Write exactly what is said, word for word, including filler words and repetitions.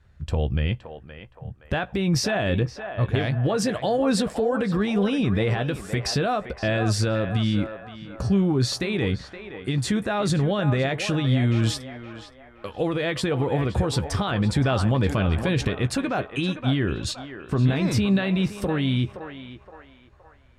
told me. Told me. Told me. That being said, being said okay. it wasn't okay. always a four degree lean. They had to fix it up, as uh, the clue was stating. In two thousand one, they actually used... Over the actually over, over the course of time, in two thousand one, they finally finished it. It took about eight years, from nineteen ninety-three